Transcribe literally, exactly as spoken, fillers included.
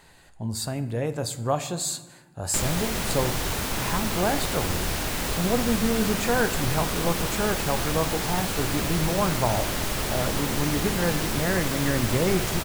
on the same day. That's Rosh's Ascendant. So how blessed are we? So what do we do as a church? We help your local church, help your local pastor, get be more involved. Uh, when you're getting ready to get married, when you're engaged,